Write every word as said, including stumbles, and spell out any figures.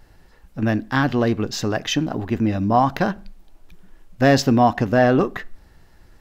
and then add label at selection. That will give me a marker. There's the marker there, look.